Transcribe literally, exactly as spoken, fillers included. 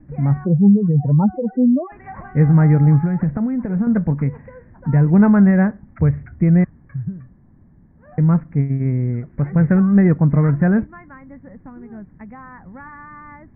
más profundos, y entre más profundo es mayor la influencia. Está muy interesante porque de alguna manera pues tiene temas que pues pueden ser medio controversiales,